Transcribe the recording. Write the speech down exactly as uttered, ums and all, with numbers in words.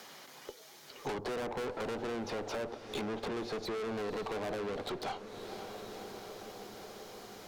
Urterako erreferentziatzat industrializazioaren aurreko garaia hartuta.